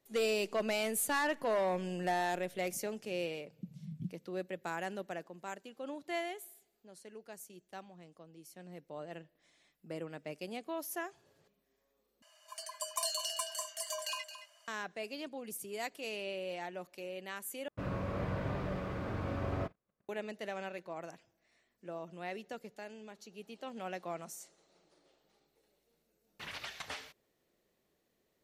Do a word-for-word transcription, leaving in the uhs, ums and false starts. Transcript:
de comenzar con la reflexión que, que estuve preparando para compartir con ustedes. No sé, Lucas, si estamos en condiciones de poder ver una pequeña cosa. Una pequeña publicidad que a los que nacieron seguramente la van a recordar. Los nuevitos que están más chiquititos no la conocen.